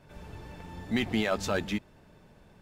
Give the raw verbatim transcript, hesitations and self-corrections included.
Meet me outside G...